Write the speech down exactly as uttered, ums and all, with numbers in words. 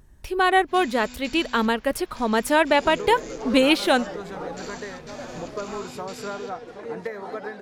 লাথি মারার পর যাত্রীটির আমার কাছে ক্ষমা চাওয়ার ব্যাপারটা বেশ